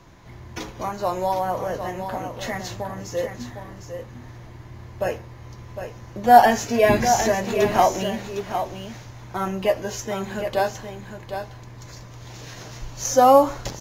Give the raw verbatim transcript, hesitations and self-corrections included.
runs on wall outlet, then kind of transforms it. But but the S D X said he'd help me. He'd help me. Um, get this thing hooked up. Thing hooked up. So.